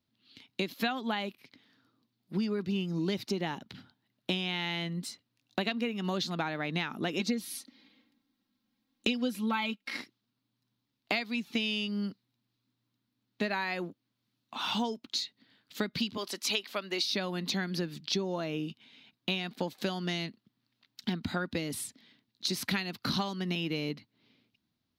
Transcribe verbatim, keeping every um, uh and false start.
It felt like we were being lifted up. And like, I'm getting emotional about it right now. Like, it just, it was like everything that I hoped for people to take from this show in terms of joy and fulfillment and purpose just kind of culminated